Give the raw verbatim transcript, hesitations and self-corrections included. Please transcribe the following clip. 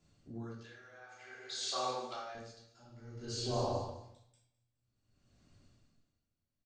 were thereafter solemnized under this law.